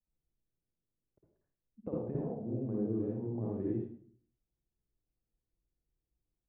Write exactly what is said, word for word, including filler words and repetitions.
Então, tem algumas, eu lembro uma vez.